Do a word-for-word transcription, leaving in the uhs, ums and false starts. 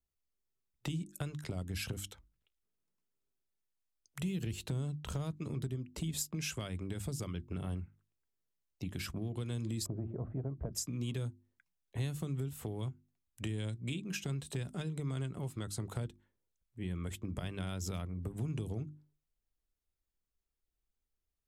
Die Anklageschrift. Die Richter traten unter dem tiefsten Schweigen der Versammelten ein. Die Geschworenen ließen sich auf ihren Plätzen nieder. Herr von Villefort, der Gegenstand der allgemeinen Aufmerksamkeit, wir möchten beinahe sagen Bewunderung,